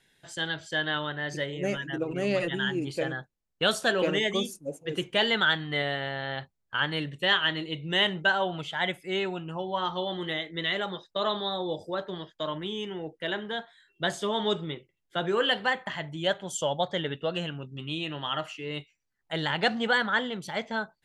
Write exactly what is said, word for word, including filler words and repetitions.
سنة في سنة وانا زي ما انا من يوم ما كان عندي سنة. يا اسطى الاغنية دي بتتكلم عن عن البتاع عن الادمان بقى ومش عارف ايه، وان هو هو من من عيلة محترمة واخواته محترمين والكلام ده، بس هو مدمن. فبيقول لك بقى التحديات والصعوبات اللي بتواجه المدمنين وما اعرفش ايه. اللي عجبني بقى يا معلم ساعتها